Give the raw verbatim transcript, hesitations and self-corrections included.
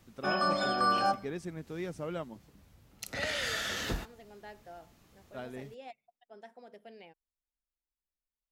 de trabajo, pero si querés en estos días hablamos. Estamos en contacto. Nos ponemos al día y me contás cómo te fue en Neo.